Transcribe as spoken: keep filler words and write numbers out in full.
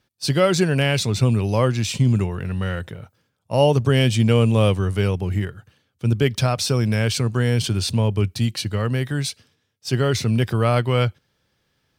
Cigars International is home to the largest humidor in America. All the brands you know and love are available here. From the big top-selling national brands to the small boutique cigar makers, cigars from Nicaragua,